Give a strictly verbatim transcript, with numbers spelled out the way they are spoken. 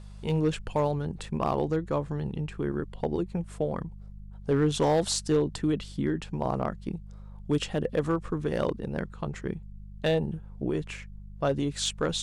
English Parliament to model their government into a republican form, they resolved still to adhere to monarchy, which had ever prevailed in their country, and which, by the express